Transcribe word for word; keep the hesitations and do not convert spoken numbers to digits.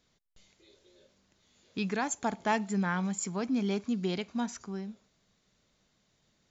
игра спартак динамо сегодня летний берег москвы